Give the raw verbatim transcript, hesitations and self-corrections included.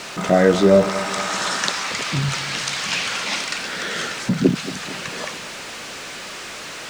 Tires yell.